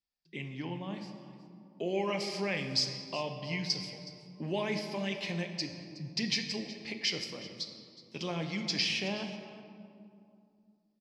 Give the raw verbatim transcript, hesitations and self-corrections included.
in your life? Aura frames are beautiful. Wi-Fi connected digital picture frames that allow you to share